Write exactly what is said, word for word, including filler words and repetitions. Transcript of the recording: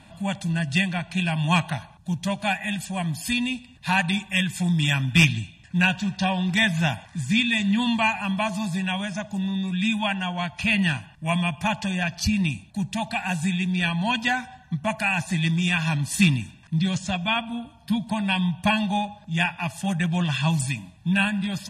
kuwa tunajenga kila mwaka kutoka elfu hamsini hadi elfu mia mbili. Na tutaongeza zile nyumba ambazo zinaweza kununuliwa na Wakenya wa mapato ya chini kutoka asilimia moja mpaka asilimia hamsini. Ndio sababu tuko na mpango ya affordable housing. Na ndio